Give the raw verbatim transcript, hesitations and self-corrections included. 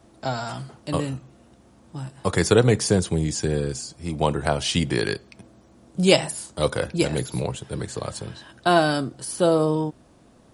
Uh, and oh. then, what? Okay, so that makes sense when he says he wondered how she did it. Yes. Okay, yes. That makes more. That makes a lot of sense. Um. So,